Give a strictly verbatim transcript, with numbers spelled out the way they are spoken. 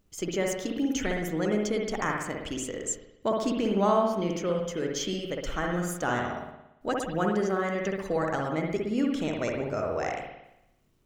suggest keeping trends limited to accent pieces, while keeping walls neutral to achieve a timeless style. What's one design or decor element that you can't wait will go away?